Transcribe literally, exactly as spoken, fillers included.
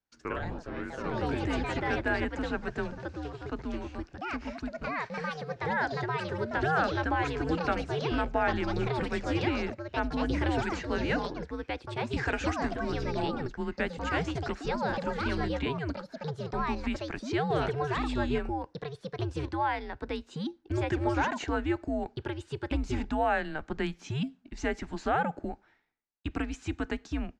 Странно, да, я тоже об этом подумала. Да, потому что вот там на Бали мы проводили, там был один хороший человек, и хорошо, что было тренинг, было пять участников, трехдневный тренинг, он был весь про тело. Ты можешь человеку индивидуально подойти, ну, ты можешь человеку и провести по индивидуально подойти, взять его за руку и провести по таким